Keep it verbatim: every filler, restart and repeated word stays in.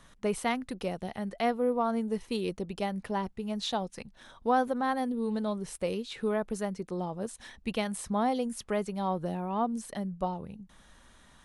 They sang together, and everyone in the theater began clapping and shouting, while the man and woman on the stage, who represented lovers, began smiling, spreading out their arms and bowing.